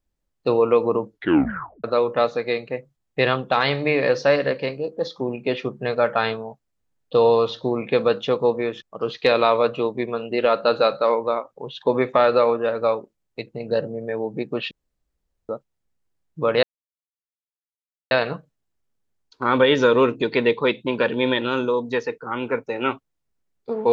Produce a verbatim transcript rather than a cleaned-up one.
तो वो लोग ग्रुप ज्यादा उठा सकेंगे। फिर हम टाइम भी ऐसा ही रखेंगे कि स्कूल के छूटने का टाइम हो, तो स्कूल के बच्चों को भी उस, और उसके अलावा जो भी मंदिर आता जाता होगा उसको भी फायदा हो जाएगा। इतनी गर्मी में वो भी कुछ बढ़िया है ना। हाँ भाई जरूर, क्योंकि देखो इतनी गर्मी में ना लोग जैसे काम करते हैं ना, तो